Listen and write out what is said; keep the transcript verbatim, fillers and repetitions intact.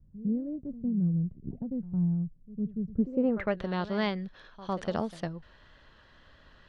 Nearly at the same moment, the other file, which was proceeding toward the Madeleine, halted also.